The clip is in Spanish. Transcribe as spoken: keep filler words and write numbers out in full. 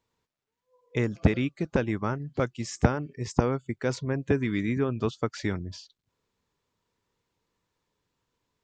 El Tehrik-e-Talibán Pakistán estaba eficazmente dividido en dos facciones.